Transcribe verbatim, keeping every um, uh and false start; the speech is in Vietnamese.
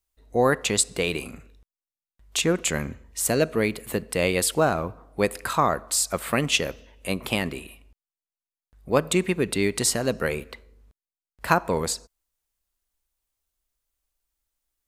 or just dating. Children celebrate the day as well with cards of friendship and candy. What do people do to celebrate? Couples